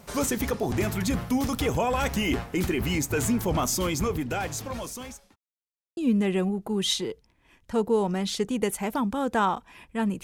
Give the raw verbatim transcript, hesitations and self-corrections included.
Você fica por dentro de tudo que rola aqui. Entrevistas, informações, novidades, promoções。云的人物故事，透过我们实地的采访报道，让你